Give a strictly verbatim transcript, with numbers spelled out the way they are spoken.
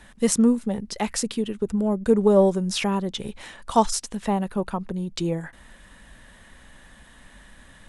This movement, executed with more goodwill than strategy, cost the Fanaco Company dear.